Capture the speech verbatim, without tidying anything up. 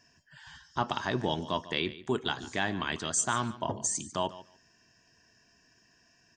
阿爸喺旺角地砵蘭街買咗三磅士多